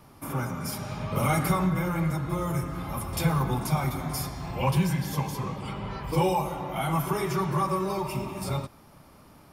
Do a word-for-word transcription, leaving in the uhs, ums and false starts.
Friends, but I come bearing the burden of terrible titans. What is it, sorcerer? Thor, I am afraid your brother Loki is up.